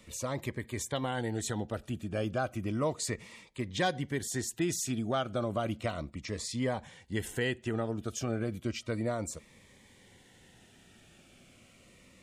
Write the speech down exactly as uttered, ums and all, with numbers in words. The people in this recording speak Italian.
Anche perché stamane noi siamo partiti dai dati dell'Ocse che già di per sé stessi riguardano vari campi, cioè sia gli effetti e una valutazione del reddito di cittadinanza,